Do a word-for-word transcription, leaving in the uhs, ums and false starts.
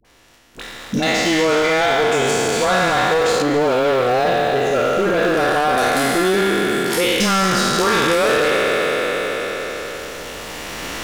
Next we will have right like this, we will have is a two by two by five by two. It turns pretty good.